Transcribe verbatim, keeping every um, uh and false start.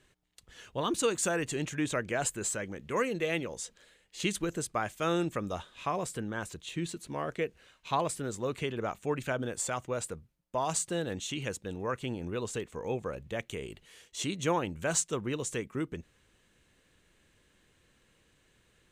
Well, I'm so excited to introduce our guest this segment, Dorian Daniels. She's with us by phone from the Holliston, Massachusetts market. Holliston is located about forty-five minutes southwest of Boston, and she has been working in real estate for over a decade. She joined Vesta Real Estate Group in